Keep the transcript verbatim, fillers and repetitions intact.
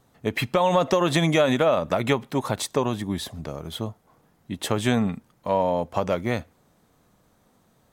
예, 빗방울만 떨어지는 게 아니라 낙엽도 같이 떨어지고 있습니다. 그래서 이 젖은 어, 바닥에